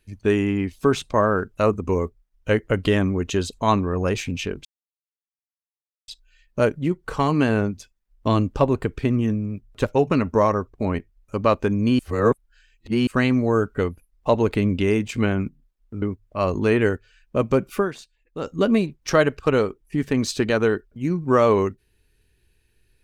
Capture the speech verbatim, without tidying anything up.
the first part of the book, again, which is on relationships. Uh, you comment on public opinion to open a broader point about the need for the framework of public engagement uh, later. Uh, but first, l- let me try to put a few things together. You wrote